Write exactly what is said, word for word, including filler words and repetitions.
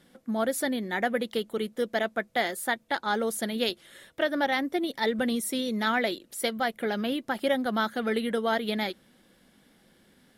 மொரிசனின் நடவடிக்கை குறித்து பெறப்பட்ட சட்ட ஆலோசனையை பிரதமர் ஆந்தனி அல்பனீசி நாளை செவ்வாய்க்கிழமை பகிரங்கமாக வெளியிடுவார் என